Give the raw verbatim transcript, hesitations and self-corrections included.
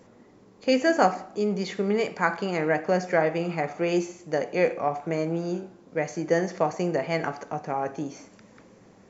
cases of indiscriminate parking and reckless driving have raised the ire of many residents forcing the hand of the authorities